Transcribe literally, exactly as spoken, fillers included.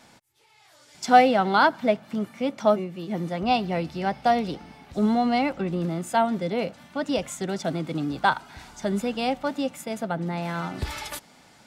저의 영화 블랙핑크 더 뮤비 현장의 열기와 떨림, 온몸을 울리는 사운드를 포디엑스로 전해드립니다. 전 세계 포디엑스에서 만나요.